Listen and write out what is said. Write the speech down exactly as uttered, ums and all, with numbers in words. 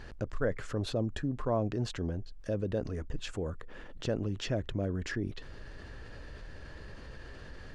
A prick from some two-pronged instrument, evidently a pitchfork, gently checked my retreat.